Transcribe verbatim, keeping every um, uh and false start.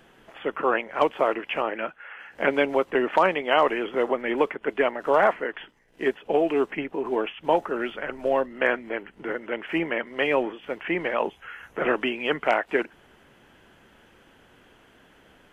occurring outside of China. And then what they're finding out is that when they look at the demographics, it's older people who are smokers and more men than, than, than female, males than females that are being impacted.